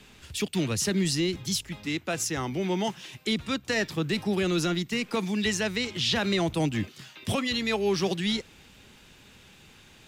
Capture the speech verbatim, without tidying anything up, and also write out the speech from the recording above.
Surtout, on va s'amuser, discuter, passer un bon moment et peut-être découvrir nos invités comme vous ne les avez jamais entendus. Premier numéro aujourd'hui.